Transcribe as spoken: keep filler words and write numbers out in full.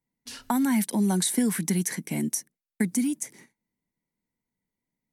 Anna heeft onlangs veel verdriet gekend. Verdriet